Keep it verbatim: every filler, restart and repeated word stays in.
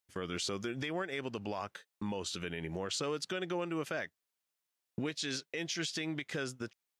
further. So they weren't able to block most of it anymore. So it's going to go into effect, which is interesting because the